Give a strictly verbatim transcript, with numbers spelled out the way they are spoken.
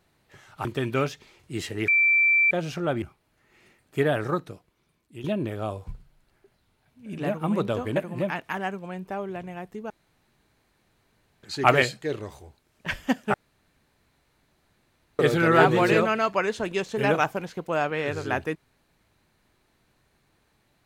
Intentos y se dijo, caso solo había que era el roto, y le han negado. Y le han votado que no. Han, han argumentado la negativa. Sí, a que, ver. Es, que es rojo. Eso no, lo han por, no, no, por eso yo sé pero, las razones que puede haber sí. latentes.